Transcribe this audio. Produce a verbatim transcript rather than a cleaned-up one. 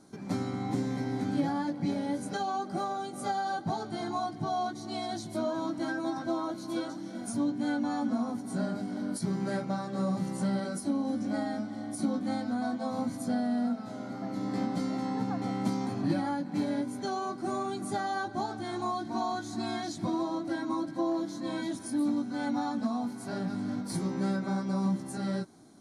Jak biec do końca, potem odpoczniesz, potem odpoczniesz. Cudne manowce, cudne manowce, cudne, cudne manowce. Jak biec do końca, potem odpoczniesz, potem odpoczniesz. Cudne manowce, cudne manowce.